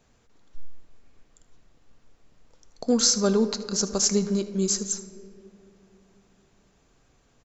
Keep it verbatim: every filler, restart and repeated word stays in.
курс валют за последний месяц